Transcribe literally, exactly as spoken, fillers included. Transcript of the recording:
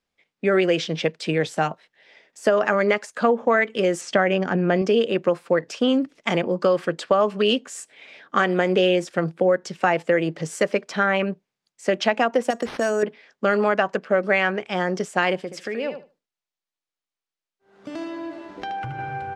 your relationship to yourself. So our next cohort is starting on Monday, April fourteenth, and it will go for twelve weeks on Mondays from four to five thirty Pacific time. So check out this episode, learn more about the program, and decide if it's for you.